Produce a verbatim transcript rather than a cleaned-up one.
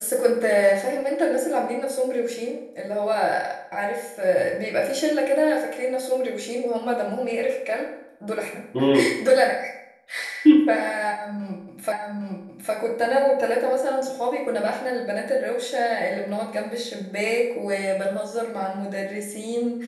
بس كنت فاهم انت الناس اللي عاملين نفسهم روشين، اللي هو عارف بيبقى في شلة كده فاكرين نفسهم روشين وهم دمهم يقرف الكلب. دول احنا. امم. دول انا. ف... ف... فكنت انا وثلاثة مثلا صحابي، كنا بقى احنا البنات الروشة اللي بنقعد جنب الشباك وبنهزر مع المدرسين